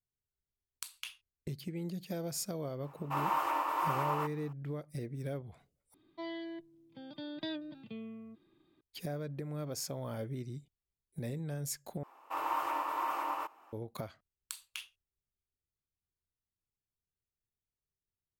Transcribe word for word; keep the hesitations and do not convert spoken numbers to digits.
Ekibinja ky'abasawo abakugu abaweereddwa ebirabo kyabaddemu abasawo abiri naye Nancy Koome.